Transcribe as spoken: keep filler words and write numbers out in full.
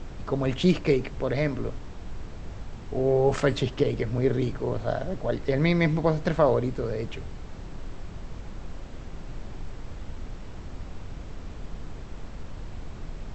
como el cheesecake, por ejemplo. Uff, el cheesecake es muy rico, o sea, cual, es mi mismo postre favorito, de hecho.